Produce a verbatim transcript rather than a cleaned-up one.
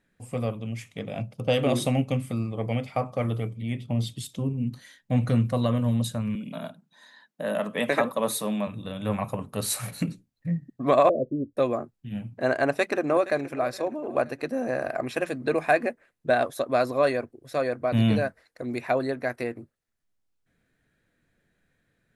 فيلر دي مشكلة. انت تقريبا اصلا ممكن في ال أربعمية حلقة اللي تربليتهم سبيستون ممكن نطلع منهم مثلا آه، أربعين حلقة بس هم اللي لهم علاقة بالقصة. ما اه اكيد طبعا. مم. انا انا فاكر ان هو كان في العصابه، وبعد كده مش عارف اداله حاجه، بقى قص- بقى صغير قصير، بعد مم. كده كان بيحاول يرجع تاني.